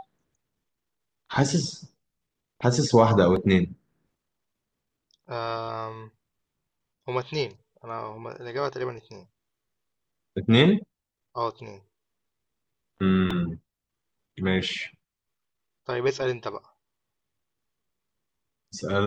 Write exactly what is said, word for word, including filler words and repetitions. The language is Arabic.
حاسس حاسس واحدة او اتنين. آم، هما اتنين. انا هما الاجابه تقريبا اتنين. اتنين. اه اتنين. امم ماشي. طيب اسال انت بقى. اسأل.